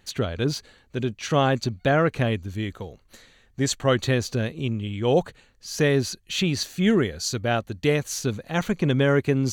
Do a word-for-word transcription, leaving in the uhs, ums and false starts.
demonstrators that had tried to barricade the vehicle. This protester in New York says she's furious about the deaths of African Americans